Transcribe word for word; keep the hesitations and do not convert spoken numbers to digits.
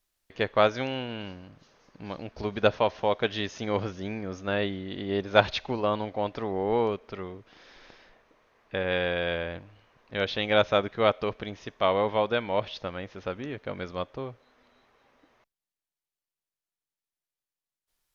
Que é quase um, uma- um clube da fofoca de senhorzinhos, né? E, e eles articulando um contra o outro. É, eu achei engraçado que o ator principal é o Voldemort também, você sabia que é o mesmo ator?